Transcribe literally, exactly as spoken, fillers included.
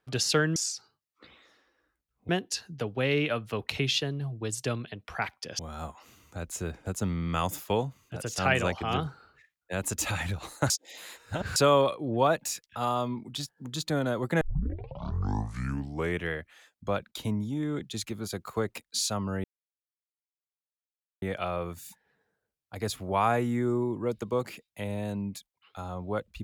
discernment, the way of vocation, wisdom, and practice. Wow, that's a that's a mouthful. That's that a title, like huh? A, that's a title. So what? Um, just just doing a. We're gonna review later, but can you just give us a quick summary of, I guess, why you wrote the book and uh, what people